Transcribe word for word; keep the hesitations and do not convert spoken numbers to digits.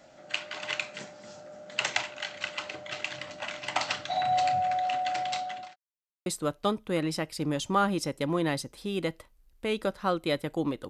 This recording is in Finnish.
Istuvat tonttujen lisäksi myös maahiset ja muinaiset hiidet, peikot, haltijat ja kummitukset.